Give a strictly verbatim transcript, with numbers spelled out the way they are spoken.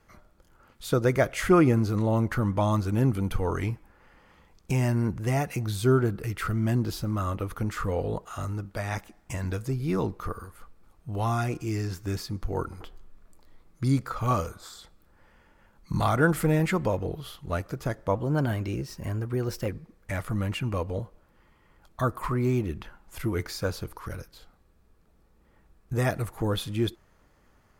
So they got trillions in long-term bonds and inventory, and that exerted a tremendous amount of control on the back end of the yield curve. Why is this important? Because modern financial bubbles, like the tech bubble in the nineties and the real estate aforementioned bubble, are created through excessive credit. That, of course, is just